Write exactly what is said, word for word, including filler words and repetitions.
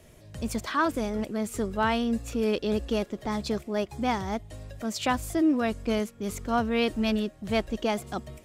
In two thousand, when surveying to irrigate the Tanjung Lake bed, construction workers discovered many vertices of